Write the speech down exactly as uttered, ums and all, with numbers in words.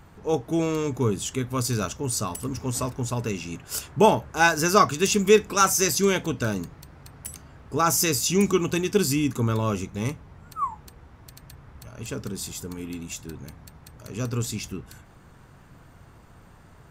ou com coisas? O que é que vocês acham? Com salto. Vamos com salto, com salto é giro. Bom, uh, Zezocas, deixa-me ver que classe S um é que eu tenho. Classe S um que eu não tenho trazido, como é lógico, né? Ah, já trouxe isto, a maioria disto tudo, né? Ah, já trouxe isto tudo.